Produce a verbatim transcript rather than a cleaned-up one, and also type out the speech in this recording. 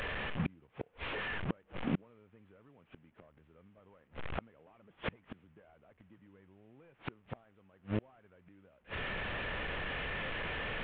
beautiful. But one of the things that everyone should be cognizant of, and by the way, I make a lot of mistakes as a dad. I could give you a list of times I'm like, why did I do that?